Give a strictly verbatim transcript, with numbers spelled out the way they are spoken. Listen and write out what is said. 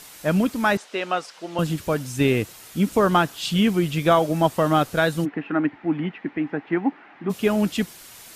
é muito mais temas, como a gente pode dizer, informativo e de alguma forma traz um questionamento político e pensativo, do que um tipo